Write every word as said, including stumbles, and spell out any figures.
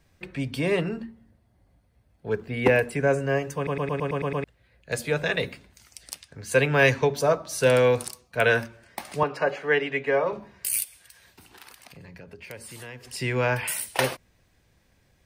Begin with the uh, two thousand nine twenty twenty S P Authentic. I'm setting my hopes up, so got a one touch ready to go. And I got the trusty knife to uh, get